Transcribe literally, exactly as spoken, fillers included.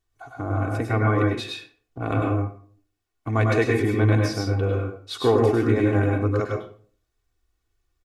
Uh, I think I might, uh, I might take a few minutes and uh, scroll through the internet and look up